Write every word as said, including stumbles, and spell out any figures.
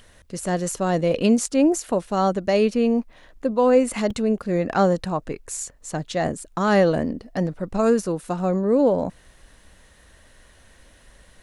To satisfy their instincts for father baiting, the boys had to include other topics, such as Ireland and the proposal for Home Rule.